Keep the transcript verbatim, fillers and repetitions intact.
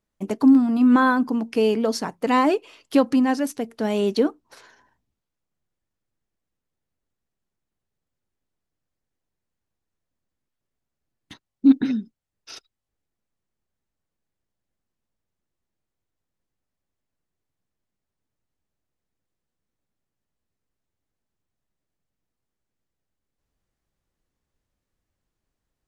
siente como un imán, como que los atrae. ¿Qué opinas respecto a ello?